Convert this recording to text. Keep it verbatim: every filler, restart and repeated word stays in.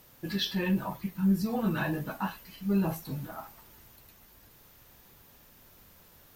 Bitte stellen auch die Pensionen eine beachtliche Belastung dar.